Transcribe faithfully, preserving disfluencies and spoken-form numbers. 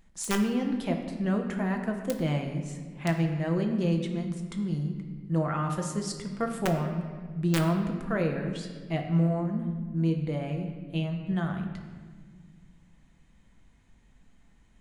Simeon kept no track of the days, having no engagements to meet, nor offices to perform, beyond the prayers at morn, midday, and night.